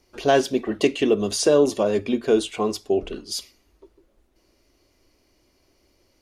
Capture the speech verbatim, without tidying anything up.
plasmic reticulum of cells via glucose transporters.